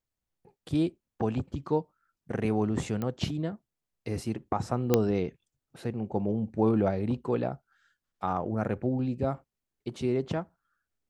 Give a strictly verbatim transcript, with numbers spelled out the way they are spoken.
¿qué político revolucionó China? Es decir, pasando de ser un- como un pueblo agrícola a una república hecha y derecha,